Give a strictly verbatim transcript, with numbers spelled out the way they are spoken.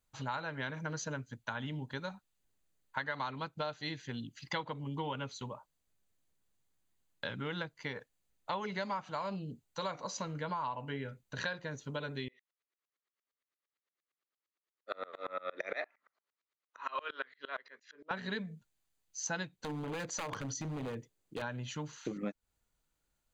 في العالم، يعني احنا مثلا في التعليم وكده، حاجه معلومات بقى في ايه، في ال- في الكوكب من جوه نفسه بقى. آه، بيقول لك آه، اول جامعه في العالم طلعت اصلا جامعه عربيه، تخيل كانت في بلد ايه؟ آه، العراق. هقول لك، لا كانت في المغرب سنه ثمانمائة وتسعة وخمسين ميلادي، يعني شوف.